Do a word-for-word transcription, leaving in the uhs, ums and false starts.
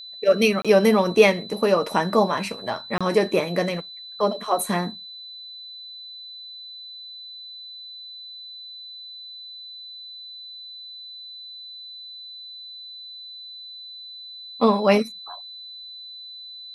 有那种有那种店会有团购嘛什么的，然后就点一个那种购的套餐。嗯，我也。